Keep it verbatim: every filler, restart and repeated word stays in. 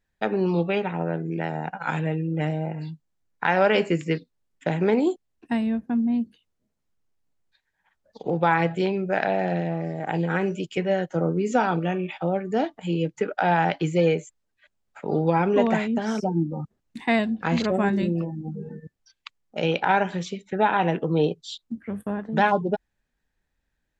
من الموبايل على ال على ال على ورقة الزبدة. فاهماني؟ ايوه فهمك. وبعدين بقى انا عندي كده ترابيزة عاملة لي الحوار ده، هي بتبقى ازاز وعاملة تحتها كويس. لمبة حلو، برافو عشان عليك. آه، اعرف اشف بقى على القماش. برافو عليك. بعد بقى